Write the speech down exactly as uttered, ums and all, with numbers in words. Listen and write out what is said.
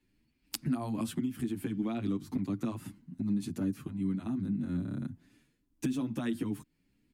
Nou, als ik me niet vergis, in februari loopt het contract af. En dan is het tijd voor een nieuwe naam. En uh, het is al een tijdje over